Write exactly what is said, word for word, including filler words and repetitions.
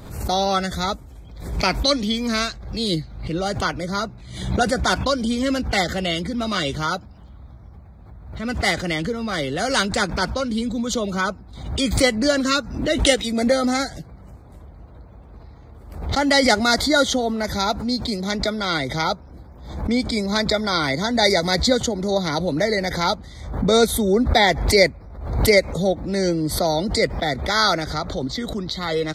ตอนะครับตัดต้นทิ้งฮะนี่เห็นรอยตัดไหมครับเราจะตัดต้นทิ้งให้มันแตกแขนงขึ้นมาใหม่ครับให้มันแตกแขนงขึ้นมาใหม่แล้วหลังจากตัดต้นทิ้งคุณผู้ชมครับอีกเจ็ดเดือนครับได้เก็บอีกเหมือนเดิมฮะท่านใดอยากมาเที่ยวชมนะครับมีกิ่งพันธุ์จำหน่ายครับมีกิ่งพันธุ์จำหน่ายท่านใดอยากมาเที่ยวชมโทรหาผมได้เลยนะครับเบอร์ศูนย์ แปด เจ็ด เจ็ด หก หนึ่ง สอง เจ็ด แปด เก้านะครับผมชื่อคุณชัยนะ